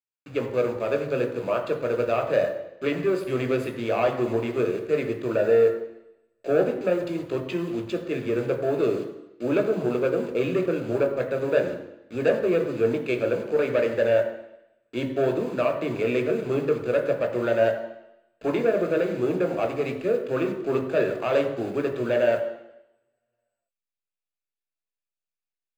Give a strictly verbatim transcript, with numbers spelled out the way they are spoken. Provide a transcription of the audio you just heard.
பெறும் பதவிகளுக்கு மாற்றப்படுவதாக Flinders university ஆய்வு முடிவு தெரிவித்துள்ளது. கோவிட் நைன்டீன் தொற்று உச்சத்தில் இருந்தபோது உலகம் முழுவதும் எல்லைகள் மூடப்பட்டதுடன் இடம்பெயர்வு எண்ணிக்கைகளும் குறைவடைந்தன. இப்போது நாட்டின் எல்லைகள் மீண்டும் திறக்கப்பட்டுள்ளன. குடிவரவுகளை மீண்டும் அதிகரிக்க தொழில் குழுக்கள் அழைப்பு விடுத்துள்ளன.